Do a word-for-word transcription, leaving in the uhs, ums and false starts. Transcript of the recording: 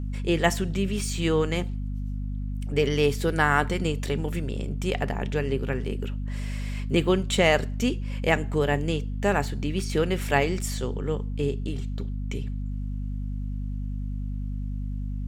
e la suddivisione delle sonate nei tre movimenti adagio, allegro, allegro. Nei concerti è ancora netta la suddivisione fra il solo e il tutti.